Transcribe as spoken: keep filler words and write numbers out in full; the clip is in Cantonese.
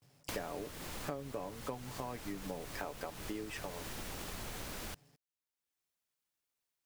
九、香港公開羽毛球錦標賽